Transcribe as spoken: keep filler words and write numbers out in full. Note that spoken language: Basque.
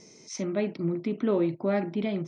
zenbait multiplo ohikoak dira